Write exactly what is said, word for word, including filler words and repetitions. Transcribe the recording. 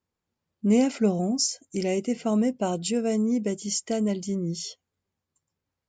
Né à Florence, il a été formé par Giovanni Battista Naldini.